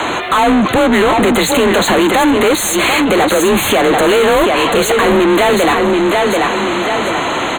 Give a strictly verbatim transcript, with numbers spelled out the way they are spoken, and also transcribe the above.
a un pueblo de trescientos habitantes de la provincia de Toledo, es Almendral de la Almendral de la